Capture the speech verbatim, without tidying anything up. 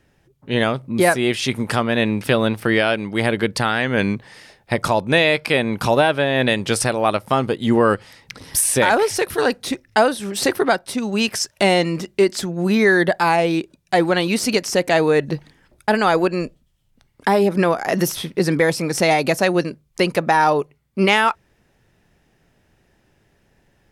you know, yep. see if she can come in and fill in for you. And we had a good time and had called Nick and called Evan and just had a lot of fun. But you were sick. I was sick for like two. I was sick for about two weeks, and it's weird. I, I when I used to get sick, I would, I don't know, I wouldn't. I have no. This is embarrassing to say. I guess I wouldn't think about now.